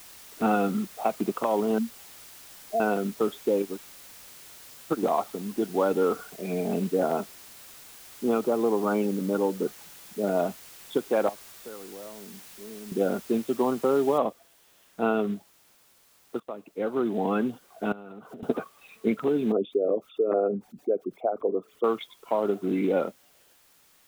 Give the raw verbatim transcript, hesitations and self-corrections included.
Um, happy to call in. Um, first day was pretty awesome, good weather, and, uh, you know, got a little rain in the middle, but uh, took that off fairly well, and, and uh, things are going very well. Um, looks like everyone, uh, including myself, uh, got to tackle the first part of the uh,